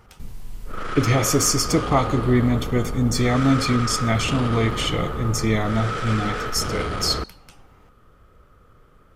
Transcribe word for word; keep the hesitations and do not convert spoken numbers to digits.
It has a sister park agreement with Indiana Dunes National Lakeshore, Indiana, United States.